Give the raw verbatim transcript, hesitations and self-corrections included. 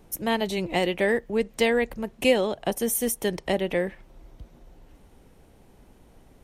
managing editor, with Derek McGill as assistant editor.